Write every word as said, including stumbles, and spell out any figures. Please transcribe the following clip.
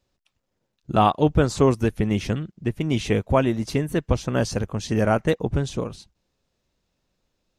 La Open Source Definition definisce quali licenze possono essere considerate open source.